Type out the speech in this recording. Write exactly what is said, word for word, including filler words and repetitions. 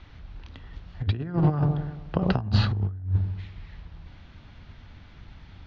рева потанцуем.